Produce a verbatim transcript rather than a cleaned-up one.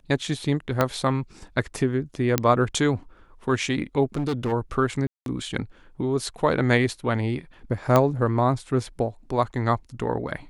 Yet she seemed to have some activity about her too, for she opened the door personally to Lucian, who was quite amazed when he beheld her monstrous bulk blocking up the doorway.